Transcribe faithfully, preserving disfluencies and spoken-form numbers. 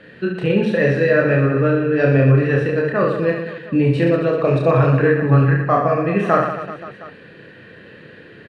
तो थिंग्स ऐसे या मेमोरेबल या मेमोरीज ऐसे करके उसमें नीचे मतलब कम से कम hundred two hundred papa mummy के साथ